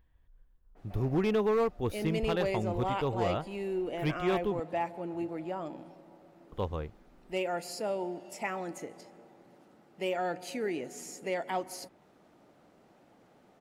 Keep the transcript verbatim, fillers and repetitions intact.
ধুবুৰী নগৰৰ পশ্চিম ফালে সংঘটিত হোৱা তৃতীয়টো হয়। They are so talented. They are curious. They are outspoken.